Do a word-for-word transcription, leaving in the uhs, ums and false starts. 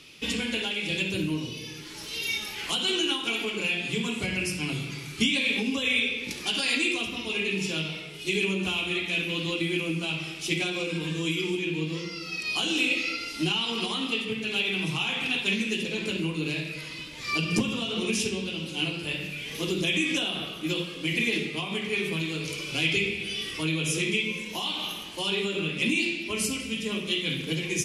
Management ಆಗಿ ಜಗತ್ತನ್ನು ನೋಡೋದು, ಅದನ್ನು ನಾವು ಕಳ್ಕೊಂಡ್ರೆ ಹ್ಯೂಮನ್ ಪ್ಯಾಟರ್ನ್ಸ್ ಕಾಣಲ್ಲ. ಹೀಗಾಗಿ ಮುಂಬೈ ಅಥವಾ ಎನಿ ಕಾಸ್ಮೋಪಾಲಿಟನ್ ಶಹರ್, ನೀವಿರುವಂಥ ಅಮೆರಿಕ ಇರ್ಬೋದು, ನೀವಿರುವಂಥ ಶಿಕಾಗೋ ಇರ್ಬೋದು, ಈ ಊರಿರ್ಬೋದು, ಅಲ್ಲಿ ನಾವು ನಾನ್ ಜಡ್ಜ್ಮೆಂಟಲ್ ಆಗಿ ನಮ್ಮ ಹಾರ್ಟಿನ ಕಣ್ಣಿಂದ ಜಗತ್ತನ್ನು ನೋಡಿದ್ರೆ ಅದ್ಭುತವಾದ ಮನುಷ್ಯ ಲೋಕ ನಮ್ಗೆ ಕಾಣುತ್ತೆ. ಮತ್ತು ದಡಿದ್ದ ಇದು material, raw material for your writing, for your singing, R for your any pursuit which you have taken, whether it is